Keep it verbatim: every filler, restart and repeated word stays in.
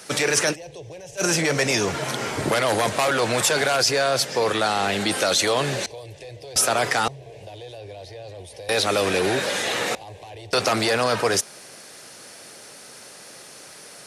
Gutiérrez, candidato, buenas tardes y bienvenido. Bueno, Juan Pablo, muchas gracias por la invitación. Contento de estar acá. Darle las gracias a ustedes, a la W. Amparito también, hombre, por estar.